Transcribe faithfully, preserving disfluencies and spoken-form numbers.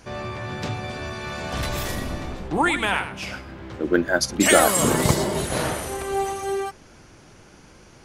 Rematch. The win has to be got.